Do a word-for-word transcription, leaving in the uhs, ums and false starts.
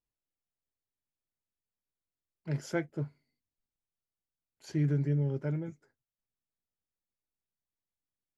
Exacto. Sí, te entiendo totalmente.